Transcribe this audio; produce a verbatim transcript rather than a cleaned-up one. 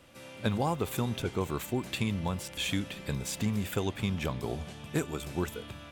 And while the film took over fourteen months to shoot in the steamy Philippine jungle, it was worth it.